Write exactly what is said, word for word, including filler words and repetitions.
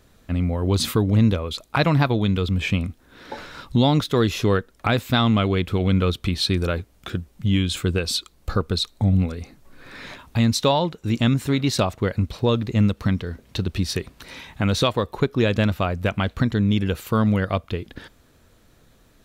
anymore was for Windows. I don't have a Windows machine. Long story short, I found my way to a Windows P C that I could use for this purpose only. I installed the M three D software and plugged in the printer to the P C. And the software quickly identified that my printer needed a firmware update.